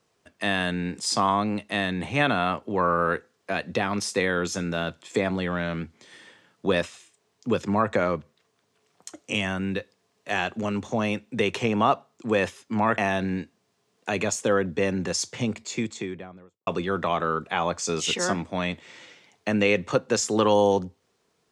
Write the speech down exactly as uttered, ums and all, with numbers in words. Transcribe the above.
and Song and Hannah were uh, downstairs in the family room with with Marco, and at one point they came up with Mark, and I guess there had been this pink tutu down there, probably your daughter Alex's sure. at some point, and they had put this little